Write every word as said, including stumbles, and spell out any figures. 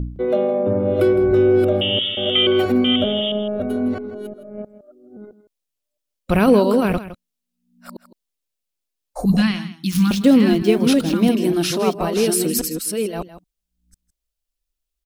Пролог. Худая, изможденная девушка медленно шла по лесу из Ксюсейля.